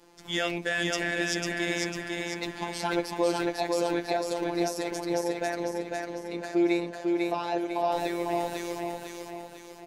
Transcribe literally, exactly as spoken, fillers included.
Young band is in the game, the game, Impulsion Explosion, Explosion, Explosion, twenty-six, including, including, five, all new, all new, all new.